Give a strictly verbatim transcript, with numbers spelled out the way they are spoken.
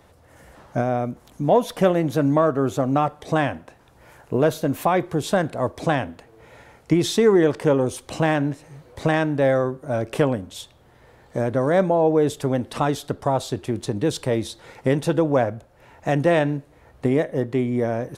Uh, most killings and murders are not planned. Less than five percent are planned. These serial killers plan, plan their uh, killings. Uh, their M O is to entice the prostitutes, in this case, into the web, and then the, uh, the uh,